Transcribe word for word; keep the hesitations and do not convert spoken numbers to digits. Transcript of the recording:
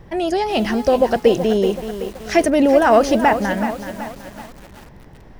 อันนี้ก็ยังเห็นทำตัวปกติดีใครจะไปรู้ล่ะว่าคิดแบบนั้น